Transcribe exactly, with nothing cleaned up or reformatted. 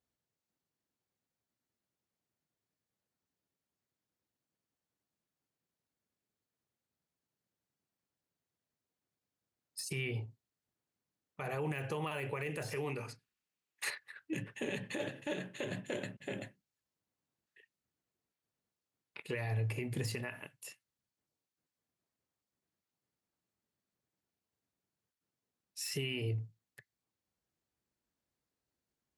Sí, para una toma de cuarenta segundos. Claro, qué impresionante. Sí,